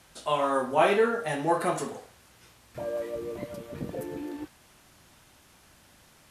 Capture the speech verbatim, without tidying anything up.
are wider and more comfortable.